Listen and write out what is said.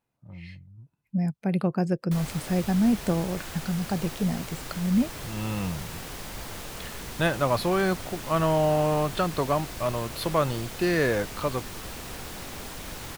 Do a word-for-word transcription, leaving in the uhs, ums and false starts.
うん。ま、やっぱりご家族の支えがないと、なかなかできないですからね。うん。ね、だからそういう、こあの、ちゃんとがんあの、そばにいて、家族